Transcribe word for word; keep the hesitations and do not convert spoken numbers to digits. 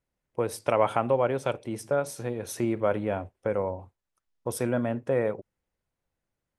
Pues trabajando varios artistas, eh, sí varía, pero posiblemente